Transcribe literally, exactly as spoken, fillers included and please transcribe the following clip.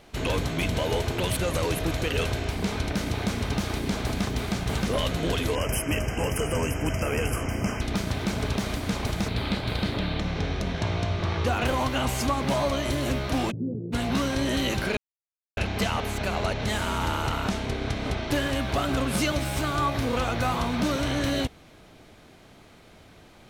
Так, Мид-Баллон, кто сказалось путь вперед? От Молью, от Смерть, кто сказалось путь наверх? Дорога свободы, путь иглы, кротятского дня. Ты погрузился в врага.